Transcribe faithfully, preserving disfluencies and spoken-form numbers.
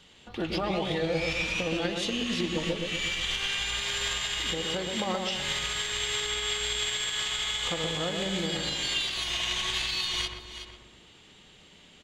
The Dremel here, go nice and easy with it. Don't take much. Cut it right in there.